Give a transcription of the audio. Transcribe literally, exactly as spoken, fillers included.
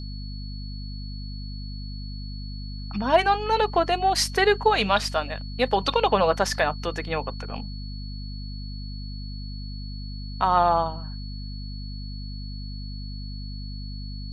周りの女の子でもしてる子はいましたね。やっぱ男の子の方が確かに圧倒的に多かったかも。ああ。